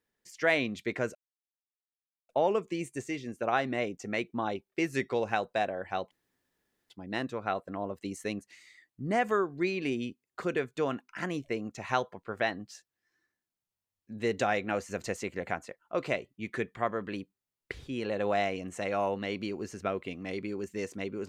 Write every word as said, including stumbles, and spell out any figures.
strange because all of these decisions that I made to make my physical health better, help my mental health and all of these things, never really could have done anything to help or prevent the diagnosis of testicular cancer. Okay, you could probably peel it away and say, oh, maybe it was the smoking, maybe it was this, maybe it was